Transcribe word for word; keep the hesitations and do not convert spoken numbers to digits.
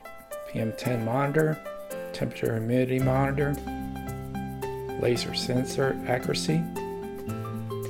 P M ten monitor, temperature humidity monitor, laser sensor accuracy,